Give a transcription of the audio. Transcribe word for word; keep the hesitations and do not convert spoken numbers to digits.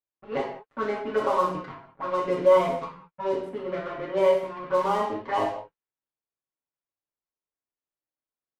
un estilo como la mayoría de, sí, la mayoría de series románticas.